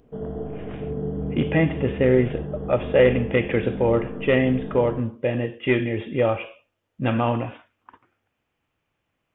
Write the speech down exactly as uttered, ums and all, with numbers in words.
He painted a series of sailing pictures aboard James Gordon Bennett Junior's yacht, "Nimona".